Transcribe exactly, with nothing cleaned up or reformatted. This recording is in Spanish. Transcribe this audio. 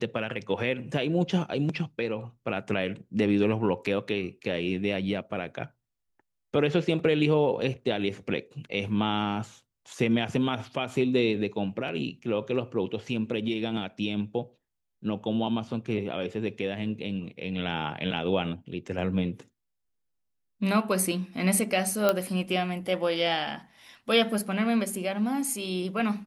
de- para recoger. O sea, hay muchos, hay muchos peros para traer debido a los bloqueos que, que hay de allá para acá. Pero eso siempre elijo este AliExpress. Es más, se me hace más fácil de, de comprar y creo que los productos siempre llegan a tiempo, no como Amazon que a veces te quedas en, en, en la, en la aduana, literalmente. No, pues sí, en ese caso definitivamente voy a, voy a pues ponerme a investigar más y bueno,